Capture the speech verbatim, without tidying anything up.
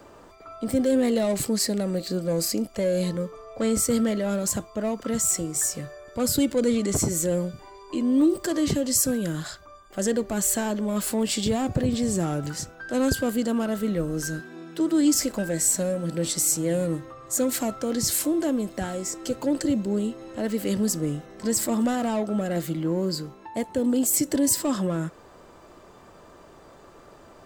Entender melhor o funcionamento do nosso interno, conhecer melhor a nossa própria essência, possuir poder de decisão e nunca deixar de sonhar, fazer do passado uma fonte de aprendizados, tornar sua vida maravilhosa. Tudo isso que conversamos durante esse ano são fatores fundamentais que contribuem para vivermos bem. Transformar algo maravilhoso é também se transformar.